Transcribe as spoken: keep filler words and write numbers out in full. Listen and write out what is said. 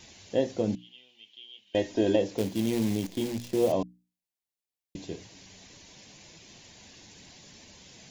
Let's continue making it better. Let's continue making sure our future.